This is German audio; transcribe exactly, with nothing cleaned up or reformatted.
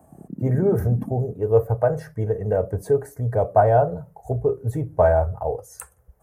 Die Löwen trugen ihre Verbandsspiele in der Bezirksliga Bayern, Gruppe Südbayern aus.